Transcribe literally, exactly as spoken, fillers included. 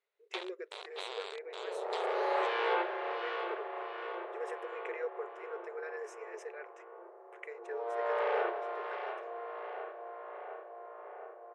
Entiendo que tú tienes un amigo inmerso en pero yo me siento muy querido por ti y no tengo la necesidad de celarte, porque yo sé que tú me amas, yo te amo a ti.